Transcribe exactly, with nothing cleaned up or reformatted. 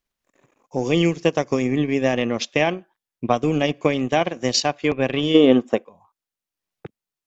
Hogei urtetako ibilbidearen ostean, badu nahikoa indar desafio berriei heltzeko.